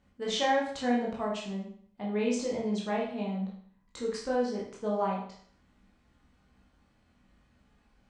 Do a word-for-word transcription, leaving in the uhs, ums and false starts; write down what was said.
The sheriff turned the parchment, and raised it in his right hand, to expose it to the light.